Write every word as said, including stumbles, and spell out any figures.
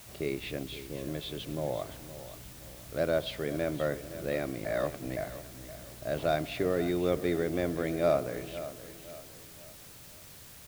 Occasions for Missus Moore. Let us remember them here, as I'm sure you will be remembering others.